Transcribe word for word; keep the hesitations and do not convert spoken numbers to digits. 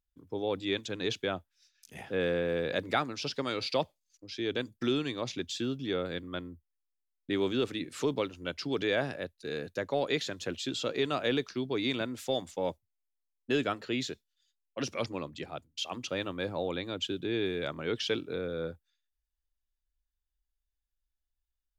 på hvor de endte til Esbjerg. Ja. Øh, at en gang imellem, så skal man jo stoppe, nu siger den blødning også lidt tidligere, end man lever videre, fordi fodboldens natur, det er, at øh, der går x antal tid, så ender alle klubber i en eller anden form for nedgang, krise. Og det er spørgsmål, om de har den samme træner med over længere tid, det er man jo ikke selv... Øh,